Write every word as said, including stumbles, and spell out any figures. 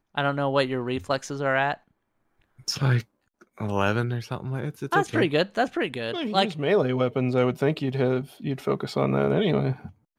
I don't know what your reflexes are at. It's like eleven or something like that. It's, it's That's okay. pretty good. That's pretty good. Well, like melee weapons, I would think you'd have you'd focus on that anyway.